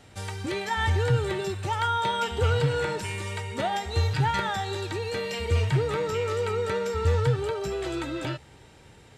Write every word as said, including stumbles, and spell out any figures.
Bila dulu kau tulus menyintai diriku,